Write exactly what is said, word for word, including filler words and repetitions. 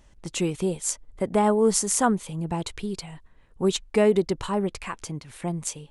The truth is that there was something about Peter which goaded the pirate captain to frenzy.